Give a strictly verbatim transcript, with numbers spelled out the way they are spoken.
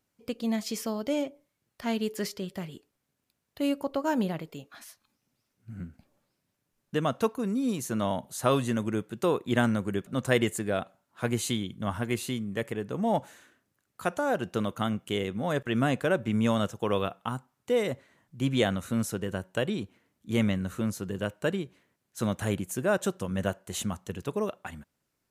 的な思想で対立していたりということが見られています。うん、で、まあ、特にそのサウジのグループとイランのグループの対立が激しいのは激しいんだけれども、カタールとの関係もやっぱり前から微妙なところがあって、リビアの紛争でだったりイエメンの紛争でだったり、その対立がちょっと目立ってしまっているところがあります。